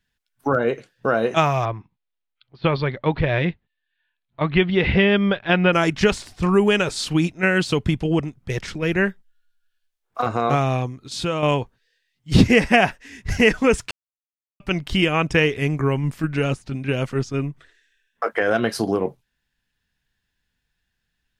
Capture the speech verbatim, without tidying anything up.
Right, right. Um, so I was like, okay, I'll give you him, and then I just threw in a sweetener so people wouldn't bitch later. Uh-huh. Um, so, yeah, it was up and Keontae Ingram for Justin Jefferson. Okay, that makes a little...